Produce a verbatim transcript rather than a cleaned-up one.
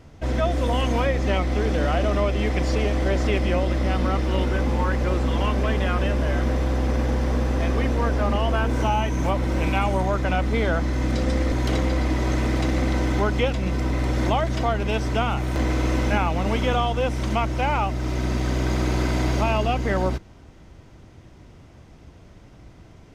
It goes a long ways down through there. I don't know whether you can see it, Christy, if you hold the camera up a little bit more. It goes a long way down in there. And we've worked on all that side, well, and now we're working up here. We're getting a large part of this done. Now, when we get all this mucked out, piled up here, we're